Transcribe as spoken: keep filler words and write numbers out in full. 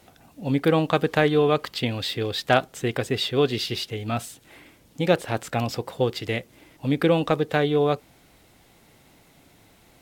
オミクロン株対応ワクチンを使用した追加接種を実施しています。にがつはつかの速報値で、オミクロン株対応ワクチン